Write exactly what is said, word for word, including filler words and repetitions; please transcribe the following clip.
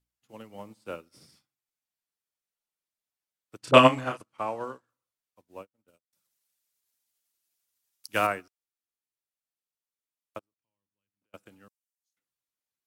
twenty-one says, the tongue has the power of life and death. Guys, death in your